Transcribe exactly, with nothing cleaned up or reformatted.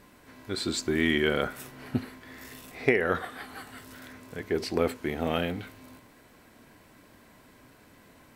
This is the uh, hair that gets left behind.